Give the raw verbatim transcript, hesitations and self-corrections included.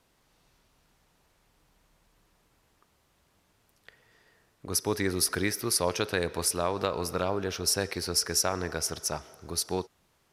Gospod Jezus Kristus, Oče te je poslal, da ozdravljaš vse, ki so skesanega srca. Gospod,